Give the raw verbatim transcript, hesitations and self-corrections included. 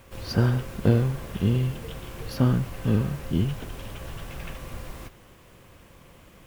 三二一，三二一。